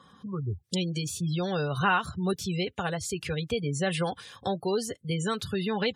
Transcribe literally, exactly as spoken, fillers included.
Une décision euh, rare, motivée par la sécurité des agents, en cause des intrusions répétées.